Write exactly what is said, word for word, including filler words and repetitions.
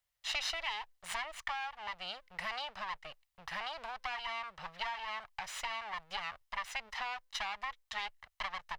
शिशिरे ज़ंस्कार् नदी घनीभवति। घनीभूतायां भव्यायाम् अस्यां नद्यां प्रसिद्धा चादर् ट्रेक् प्रवर्तते।